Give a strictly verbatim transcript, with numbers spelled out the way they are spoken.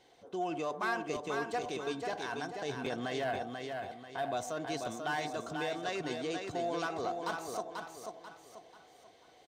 tuôn vô ban cái chỗ chất cái bình chất à năng tây miền này à ai bà sân chỉ sầm đai được miền đây để dây thô lăng là ắt sốc ắt sốc